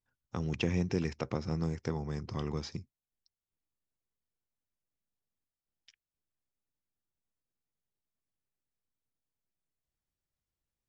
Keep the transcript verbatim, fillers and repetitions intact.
A mucha gente le está pasando en este momento algo así.